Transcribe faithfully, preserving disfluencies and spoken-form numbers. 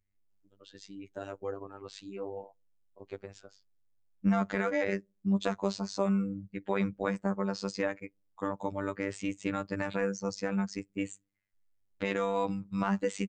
No sé si estás de acuerdo con algo así o, o qué pensás. No, creo que muchas cosas son tipo impuestas por la sociedad, que co- como lo que decís, si no tenés red social no existís, pero más de si